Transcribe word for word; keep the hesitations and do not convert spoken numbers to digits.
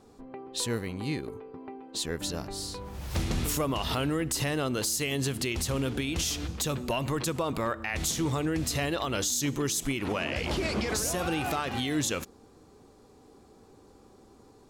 Serving you serves us. From one hundred ten on the sands of Daytona Beach to bumper to bumper at two hundred ten on a super speedway. seventy-five years of